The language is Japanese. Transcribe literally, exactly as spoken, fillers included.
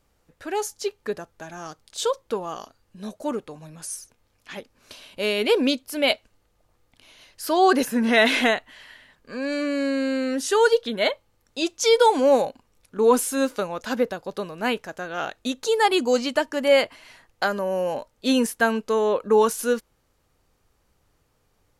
プラスチックだったらちょっとは残ると思います。はい。えー、で、みっつめ。そうですね。うーん、正直ね、一度もロースープンを食べたことのない方が、いきなりご自宅で、あの、インスタントロースー